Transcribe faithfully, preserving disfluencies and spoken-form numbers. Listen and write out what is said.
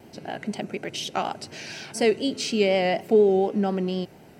uh, contemporary British art. So each year, four nominees